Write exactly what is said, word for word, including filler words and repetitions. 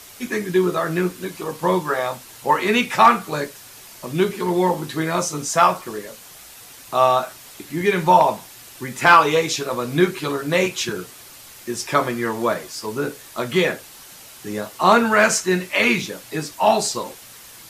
anything to do with our new nuclear program or any conflict of nuclear war between us and South Korea, uh, if you get involved, retaliation of a nuclear nature is coming your way. So, the, again, the unrest in Asia is also